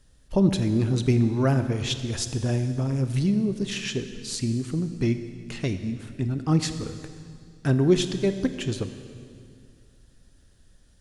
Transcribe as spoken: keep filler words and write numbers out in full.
Ponting has been ravished yesterday by a view of the ship seen from a big cave in an iceberg, and wished to get pictures of it.